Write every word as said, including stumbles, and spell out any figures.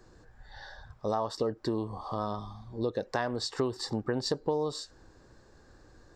Allow us, Lord, to uh, look at timeless truths and principles